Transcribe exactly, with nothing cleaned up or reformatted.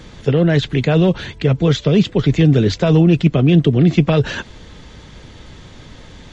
Barcelona ha explicado que ha puesto a disposición del Estado un equipamiento municipal